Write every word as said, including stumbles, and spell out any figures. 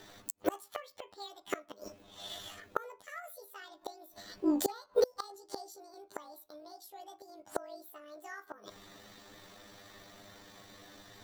Let's first prepare the company. On the policy side of things, get the education in place and make sure that the employee signs off on it.